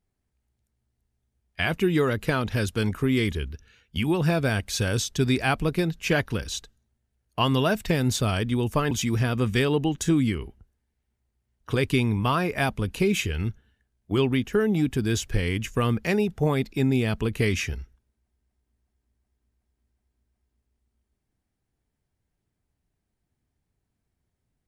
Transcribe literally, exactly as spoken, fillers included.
After your account has been created, you will have access to the applicant checklist. On the left-hand side, you will find what you have available to you. Clicking My Application will return you to this page from any point in the application.